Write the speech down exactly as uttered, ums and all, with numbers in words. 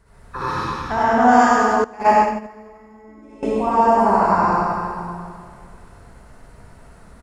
Amah cu kan nihua caah